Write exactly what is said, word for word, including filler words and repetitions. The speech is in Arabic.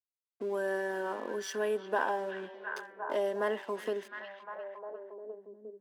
وشوية بقى ملح وفلفل.